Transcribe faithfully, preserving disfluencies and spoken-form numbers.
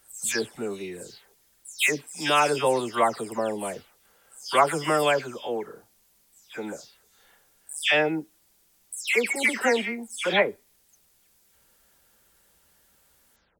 this movie is. It's not as old as Rocko's Modern Life. Rocko's Modern Life is older than this. And it can be cringy, but hey.